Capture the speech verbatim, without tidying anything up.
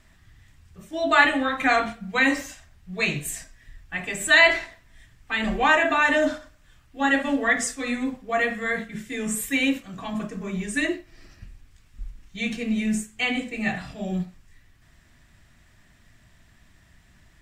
the full body workout with weights. Like I said, find a water bottle, whatever works for you, whatever you feel safe and comfortable using. You can use anything at home.